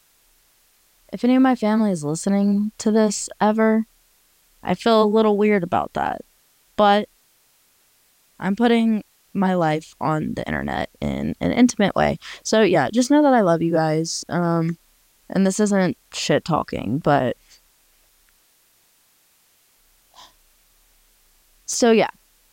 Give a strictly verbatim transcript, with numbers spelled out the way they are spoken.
If any of my family is listening to this ever, I feel a little weird about that. But I'm putting my life on the internet in an intimate way. So yeah, just know that I love you guys. Um, and this isn't shit talking, but so yeah.